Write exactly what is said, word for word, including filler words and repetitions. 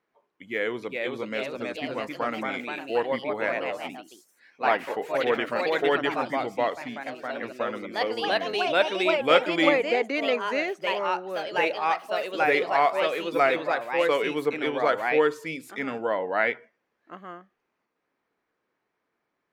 Yeah, it was a yeah, it was a mess because the people in front of me, four people had no seats. Like four, four, four different, four, four different people bought seats in front, in front of me. Luckily, so, luckily, wait, luckily, wait, luckily, wait, that didn't exist. They, or what? So, like, they, so it was like, like so it was like, it was like, four so it was, a, it was like four seats in a row, right? Uh huh.